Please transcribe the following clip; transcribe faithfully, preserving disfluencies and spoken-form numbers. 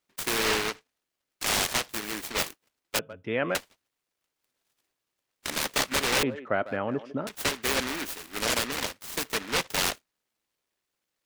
to help you lose weight. But, but damn it, age crap now, and it's not so damn easy. You know what I mean? It's freaking look at